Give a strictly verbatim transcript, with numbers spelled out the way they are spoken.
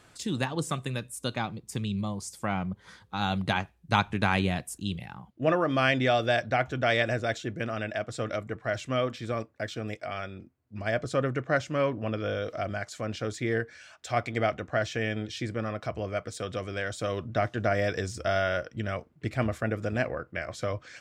too. That was something that stuck out to me most from um, Di- Doctor Diet's email. Want to remind y'all that Doctor Diet has actually been on an episode of Depeche Mode. She's on actually on the on my episode of Depeche Mode, one of the uh, Max Fun shows here, talking about depression. She's been on a couple of episodes over there. So Doctor Diet is, uh, you know, become a friend of the network now. So